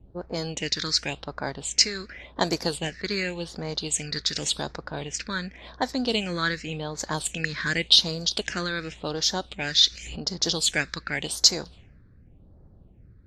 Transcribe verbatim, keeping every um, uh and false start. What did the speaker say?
in Digital Scrapbook Artist two, and because that video was made using Digital Scrapbook Artist one, I've been getting a lot of emails asking me how to change the color of a Photoshop brush in Digital Scrapbook Artist two.